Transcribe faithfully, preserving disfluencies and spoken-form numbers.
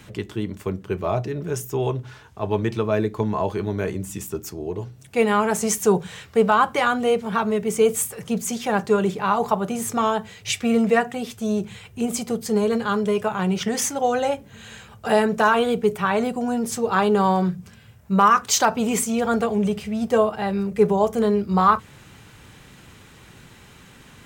getrieben von Privatinvestoren, aber mittlerweile kommen auch immer mehr Instis dazu, oder? Genau, das ist so. Private Anleger haben wir bis jetzt, gibt es sicher natürlich auch, aber dieses Mal spielen wirklich die institutionellen Anleger eine Schlüsselrolle, ähm, da ihre Beteiligungen zu einer marktstabilisierender und liquider ähm, gewordenen Markt